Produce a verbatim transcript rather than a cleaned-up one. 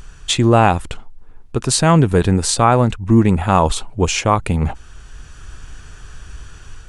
She laughed, but the sound of it in the silent, brooding house was shocking.